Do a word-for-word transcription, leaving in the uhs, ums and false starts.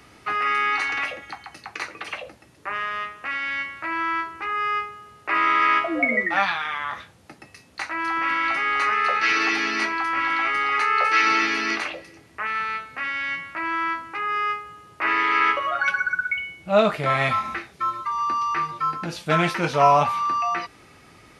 Okay, let's finish this off.